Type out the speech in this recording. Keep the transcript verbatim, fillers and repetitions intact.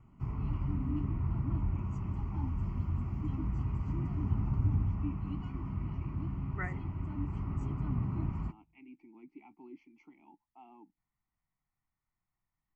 Right. Anything like the Appalachian Trail. Uh,